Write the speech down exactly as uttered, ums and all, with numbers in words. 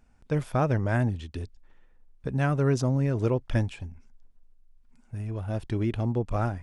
Their father managed it, but now there is only a little pension. They will have to eat humble pie.